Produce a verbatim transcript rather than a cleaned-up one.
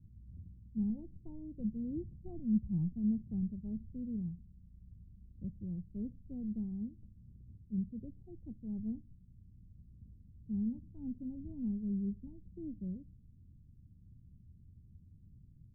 Now let's follow the blue threading path on the front of our studio. Go through our first thread guide, into the take-up lever, down the front, and again I will use my tweezers